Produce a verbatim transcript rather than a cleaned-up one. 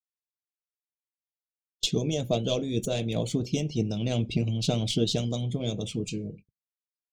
球面反照率在描述天体能量平衡上是相当重要的数值。